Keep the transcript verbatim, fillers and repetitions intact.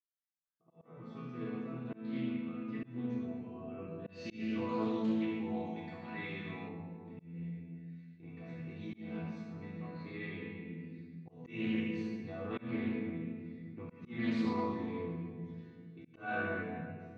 Por suerte, bastante tranquilo, no tiene mucho valor decir. He trabajado mucho tiempo de camarero, eh, en cafeterías, también trabajé en hoteles. Y la verdad que lo que tiene eso de estar